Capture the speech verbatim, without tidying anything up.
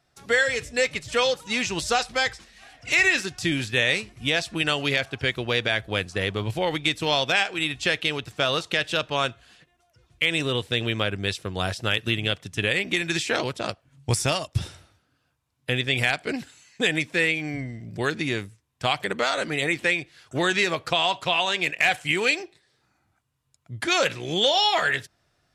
It's Barry, it's Nick, it's Joel, it's the usual suspects. It is a Tuesday. Yes, we know we have to pick a way back Wednesday, but before we get to all that, we need to check in with the fellas, catch up on any little thing we might have missed from last night leading up to today, and get into the show. What's up? What's up? Anything happen? Anything worthy of talking about? I mean, anything worthy of a call, calling, and F-ing? Good Lord. It's